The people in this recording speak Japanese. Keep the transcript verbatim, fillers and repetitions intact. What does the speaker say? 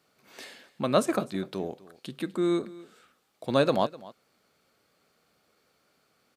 まあ、なぜかというと結局この間もあ